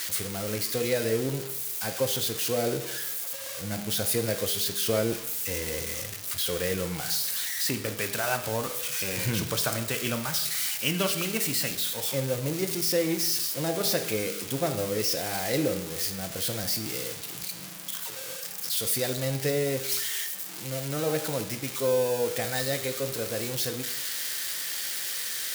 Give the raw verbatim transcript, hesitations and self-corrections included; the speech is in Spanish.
confirmado la historia de un acoso sexual, una acusación de acoso sexual eh, sobre Elon Musk. Sí, perpetrada por eh, hmm. supuestamente Elon Musk en dos mil dieciséis. Ojo. En dos mil dieciséis, una cosa que tú cuando ves a Elon, es una persona así eh, socialmente, no, no lo ves como el típico canalla que contrataría un servicio.